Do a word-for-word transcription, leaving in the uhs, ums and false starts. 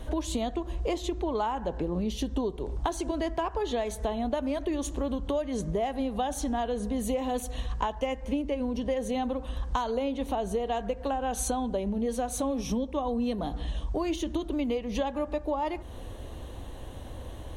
por cento estipulada pelo Instituto. A segunda etapa já está em andamento e os produtores devem vacinar as bezerras até trinta e um de dezembro, além de fazer a declaração da imunização junto ao I M A. O Instituto Mineiro de Agropecuária